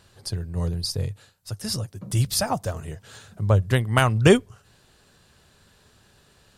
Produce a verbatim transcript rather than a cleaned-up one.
considered a northern state. It's like, this is like the deep South down here. Everybody drink Mountain Dew.